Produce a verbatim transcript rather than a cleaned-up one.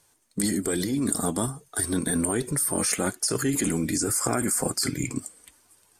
Wir überlegen aber, einen erneuten Vorschlag zur Regelung dieser Frage vorzulegen.